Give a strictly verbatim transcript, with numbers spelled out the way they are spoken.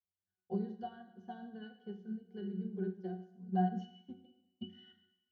O yüzden sen de kesinlikle bir gün bırakacaksın bence.